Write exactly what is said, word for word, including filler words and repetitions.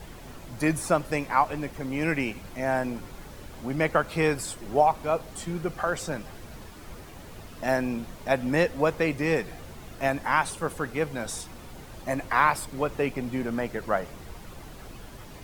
did something out in the community and we make our kids walk up to the person and admit what they did and ask for forgiveness and ask what they can do to make it right.